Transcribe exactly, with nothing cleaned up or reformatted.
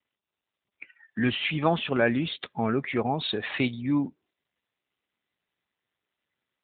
Le suivant sur la liste, en l'occurrence Feiyu